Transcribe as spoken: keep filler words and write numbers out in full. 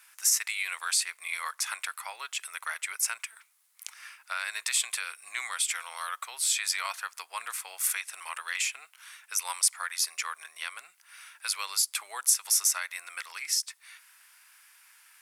the City University of New York's Hunter College and the Graduate Center. Uh, in addition to numerous journal articles, she is the author of the wonderful Faith and Moderation, Islamist Parties in Jordan and Yemen, as well as Towards Civil Society in the Middle East.